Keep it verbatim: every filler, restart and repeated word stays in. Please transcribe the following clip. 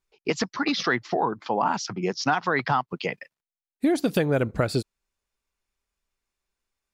It's a pretty straightforward philosophy. It's not very complicated. Here's the thing that impresses